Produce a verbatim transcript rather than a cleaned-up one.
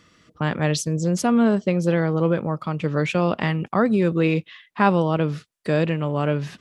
plant medicines and some of the things that are a little bit more controversial and arguably have a lot of good and a lot of